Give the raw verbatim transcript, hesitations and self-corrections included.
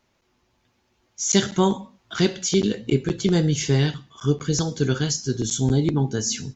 Serpents, reptiles et petits mammifères représentent le reste de son alimentation.